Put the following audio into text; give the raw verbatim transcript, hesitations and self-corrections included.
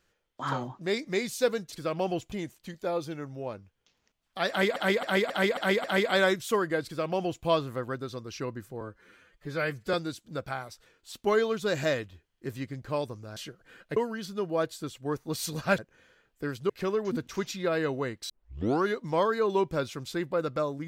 Wow. So May May seventeenth, because I'm almost two thousand one. I I I I I I I I I'm sorry guys, because I'm almost positive I've read this on the show before, because I've done this in the past. Spoilers ahead, if you can call them that. Sure. I have no reason to watch this worthless slash. There's no killer with a twitchy eye awakes. Mario, Mario Lopez from Saved by the Bell leads